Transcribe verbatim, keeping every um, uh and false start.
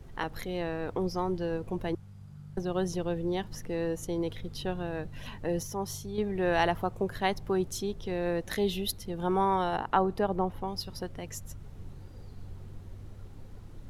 Après, heu, onze ans de compagnie, très heureuse d'y revenir parce que c'est une écriture, heu heu, sensible, heu, à la fois concrète, poétique, heu, très juste et vraiment, heu, à hauteur d'enfant sur ce texte.